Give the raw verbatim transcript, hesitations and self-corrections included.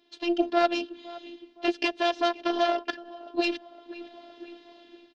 Stinking Bobby, this gets us off the hook. We've